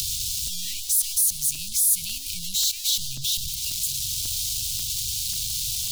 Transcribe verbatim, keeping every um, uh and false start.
Susie sitting in a shoe shooting shop.